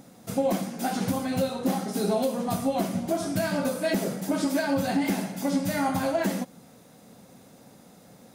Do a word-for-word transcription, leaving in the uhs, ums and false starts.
Four, I should put my little carcasses all over my floor. Push them down with a finger, push them down with a hand, push them down on my leg.